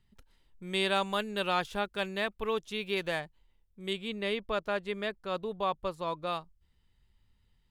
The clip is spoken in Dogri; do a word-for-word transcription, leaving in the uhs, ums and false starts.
मेरा मन निराशा कन्नै भरोची गेदा ऐ, मिगी नेईं पता जे में कदूं बापस औगा।